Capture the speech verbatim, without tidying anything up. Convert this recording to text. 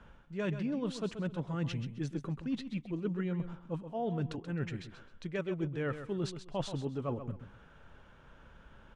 The ideal of such mental hygiene is the complete equilibrium of all mental energies, together with their fullest possible development.